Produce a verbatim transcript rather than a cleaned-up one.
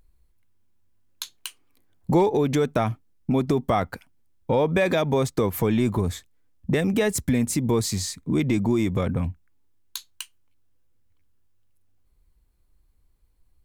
Go Ojota Motor Park or Berger bus stop for Lagos. Dem get plenty buses wey dey go Ibadan.